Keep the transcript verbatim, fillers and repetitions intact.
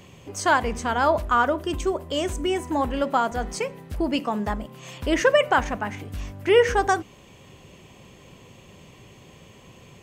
চার এছাড়াও আরও কিছু এসবিএস মডেলও পাওয়া যাচ্ছে খুবই কম দামে। এসবের পাশাপাশি ত্রিশ শতাংশ